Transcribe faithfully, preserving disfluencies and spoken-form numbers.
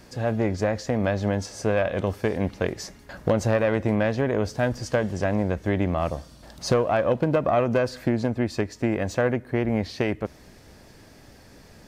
to have the exact same measurements so that it'll fit in place. Once I had everything measured, it was time to start designing the three D model. So I opened up Autodesk Fusion three sixty and started creating a shape.